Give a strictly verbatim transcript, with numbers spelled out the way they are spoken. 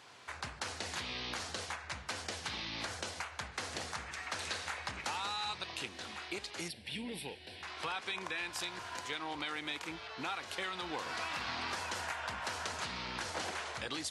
Ah, the kingdom. It is beautiful. Clapping, dancing, general merrymaking, not a care in the world. At least